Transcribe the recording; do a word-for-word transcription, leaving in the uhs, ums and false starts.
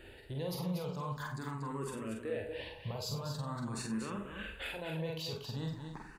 이 년 삼 개월 동안 간절한 마음으로 전할 때 말씀만 전하는 것이 아니라 하나님의 기적들이